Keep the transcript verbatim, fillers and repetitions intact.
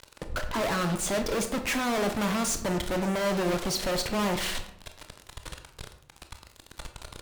I answered, is the trial of my husband for the murder of his first wife.